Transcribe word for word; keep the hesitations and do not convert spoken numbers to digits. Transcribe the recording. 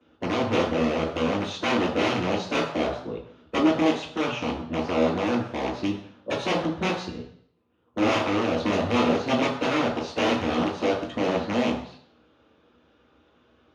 And I built my life around standard behaviour steadfastly, but with the expression, as I had my own fancy, of some complexity. When I realised my hearers had looked down at the stamp out and said between us names.